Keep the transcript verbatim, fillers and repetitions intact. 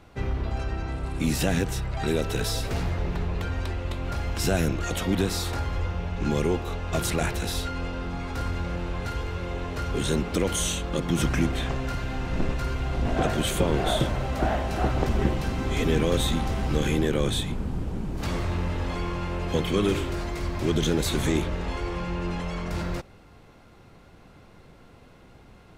Je zegt het dat is. Zeggen het goed is, maar ook het slecht is. We zijn trots op onze club, op onze fans. Generatie na generatie. Want we er, we er zijn een cv.